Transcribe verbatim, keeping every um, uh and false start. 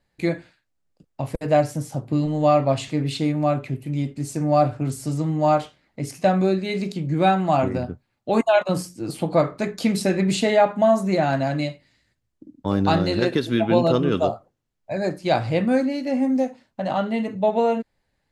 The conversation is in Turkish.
Çünkü affedersin, sapığı mı var, başka bir şey mi var, kötü niyetlisi mi var, hırsızı mı var? Eskiden böyle değildi ki, güven Değildi. vardı. Oynardın s- sokakta, kimse de bir şey yapmazdı yani. Hani Aynen öyle. anneleri Herkes birbirini babalarını tanıyordu. da. Evet ya, hem öyleydi hem de hani annenin babaların